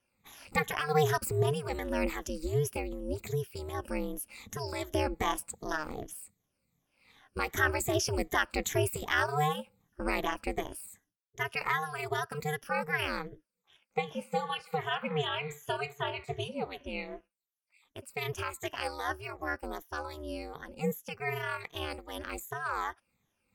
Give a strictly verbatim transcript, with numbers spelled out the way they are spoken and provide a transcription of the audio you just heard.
Doctor Alloway helps many women learn how to use their uniquely female brains to live their best lives. My conversation with Doctor Tracy Alloway right after this. Doctor Alloway, welcome to the program. Thank you so much for having me. I'm so excited to be here with you. It's fantastic. I love your work. I love following you on Instagram. And when I saw